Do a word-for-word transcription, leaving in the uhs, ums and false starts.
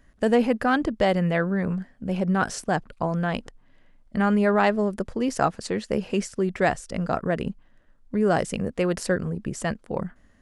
Though they had gone to bed in their room, they had not slept all night, and on the arrival of the police officers they hastily dressed and got ready, realizing that they would certainly be sent for.